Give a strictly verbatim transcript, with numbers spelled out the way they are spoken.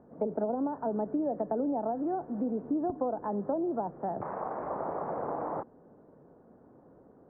El programa Al Matí de Catalunya Radio, dirigido por Antoni Bassas.